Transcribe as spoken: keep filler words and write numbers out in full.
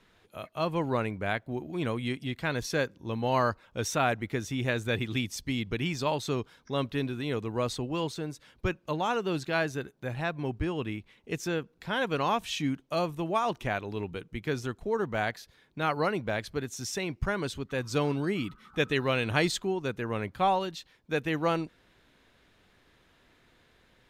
uh, of a running back. W- you know, you, you kind of set Lamar aside because he has that elite speed, but he's also lumped into the, you know, the Russell Wilsons. But a lot of those guys that, that have mobility, it's a kind of an offshoot of the Wildcat a little bit because they're quarterbacks, not running backs, but it's the same premise with that zone read that they run in high school, that they run in college, that they run